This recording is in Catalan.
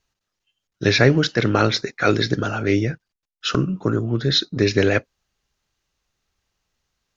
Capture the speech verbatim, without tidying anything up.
Les aigües termals de Caldes de Malavella són conegudes des de l'èp.